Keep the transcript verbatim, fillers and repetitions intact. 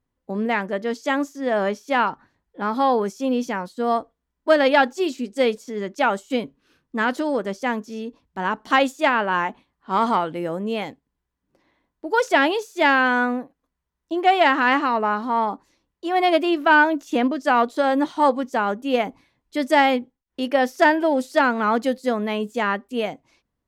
我们两个就相视而笑，然后我心里想说，为了要汲取这一次的教训，拿出我的相机把它拍下来，好好留念。不过想一想，应该也还好啦齁，因为那个地方前不着村后不着店，就在一个山路上，然后就只有那一家店。